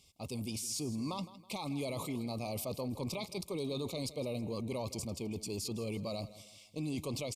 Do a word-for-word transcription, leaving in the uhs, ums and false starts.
att en viss summa kan göra skillnad här. För att om kontraktet går ut, ja, då kan ju spelaren gå gratis naturligtvis. Och då är det bara en ny kontrakt.